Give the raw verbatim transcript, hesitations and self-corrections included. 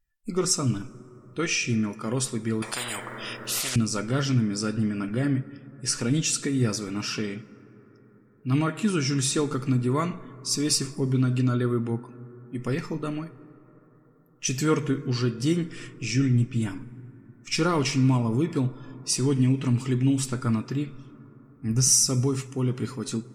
Игорь Санне. Тощий и мелкорослый белый конек, с сильно загаженными задними ногами и с хронической язвой на шее. На маркизу Жюль сел как на диван, свесив обе ноги на левый бок, и поехал домой. Четвертый уже день Жюль не пьян. Вчера очень мало выпил, сегодня утром хлебнул стакана три, да с собой в поле прихватил